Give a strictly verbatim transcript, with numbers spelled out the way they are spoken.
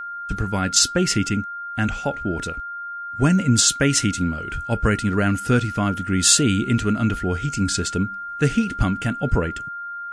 to provide space heating and hot water. When in space heating mode, operating at around thirty-five degrees C into an underfloor heating system, the heat pump can operate